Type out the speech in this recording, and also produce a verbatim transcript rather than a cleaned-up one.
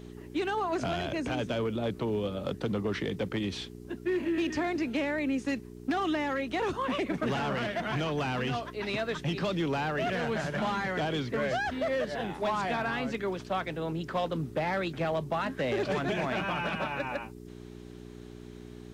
You know what was funny? Because uh, I would like to uh, to negotiate a peace. He turned to Gary and he said, "No, Larry, get away from Larry. Right, right. No, Larry." No, in the other speech, he called you Larry. There was fire. That is great. There was yeah. When Scott Einziger was talking to him, he called him Barry Galabate at one point.